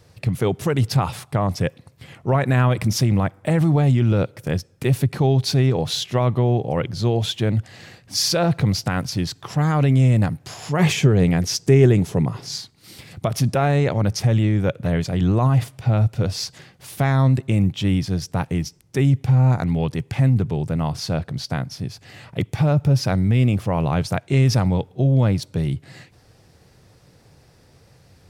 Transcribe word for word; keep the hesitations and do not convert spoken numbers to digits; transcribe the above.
It can feel pretty tough, can't it? Right now, it can seem like everywhere you look, there's difficulty or struggle or exhaustion, circumstances crowding in and pressuring and stealing from us. But today, I want to tell you that there is a life purpose found in Jesus that is deeper and more dependable than our circumstances. A purpose and meaning for our lives that is and will always be